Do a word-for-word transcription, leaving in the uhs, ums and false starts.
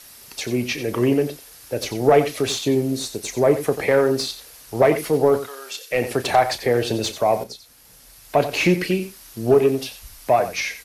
to reach an agreement that's right for students, that's right for parents, right for workers, and for taxpayers in this province. But C U P E wouldn't budge.